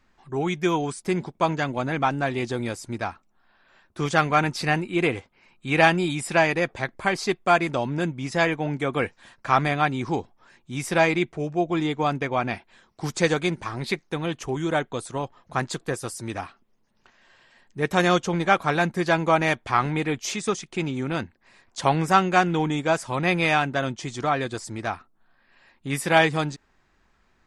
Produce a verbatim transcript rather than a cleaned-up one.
로이드 오스틴 국방장관을 만날 예정이었습니다. 두 장관은 지난 일 일 이란이 이스라엘에 백팔십 발이 넘는 미사일 공격을 감행한 이후 이스라엘이 보복을 예고한 데 관해 구체적인 방식 등을 조율할 것으로 관측됐었습니다. 네타냐후 총리가 갈란트 장관의 방미를 취소시킨 이유는 정상 간 논의가 선행해야 한다는 취지로 알려졌습니다. 이스라엘 현지